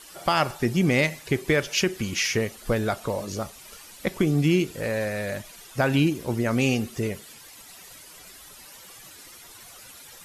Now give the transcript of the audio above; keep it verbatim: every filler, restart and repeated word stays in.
parte di me che percepisce quella cosa, e quindi eh, da lì ovviamente